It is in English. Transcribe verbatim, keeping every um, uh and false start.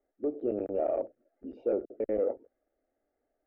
looking uh, so fair.